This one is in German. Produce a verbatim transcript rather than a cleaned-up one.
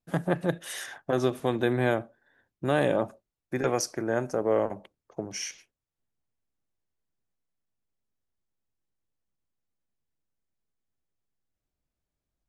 Also von dem her, naja, wieder was gelernt, aber komisch.